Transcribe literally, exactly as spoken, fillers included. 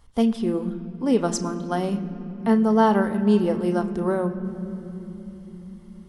"Thank you. Leave us, Mondelez." And the latter immediately left the room.